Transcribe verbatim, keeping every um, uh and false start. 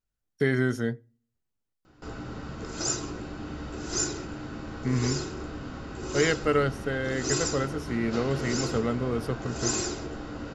Sí, sí, sí. Ujú. Oye, pero este, ¿qué te parece si luego seguimos hablando de eso? Porque